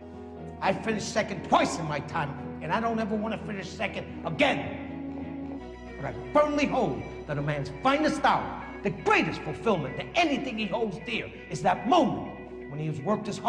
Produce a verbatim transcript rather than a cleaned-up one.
I finished second twice in my time, and I don't ever want to finish second again. But I firmly hold that a man's finest hour, the greatest fulfillment to anything he holds dear, is that moment when he has worked his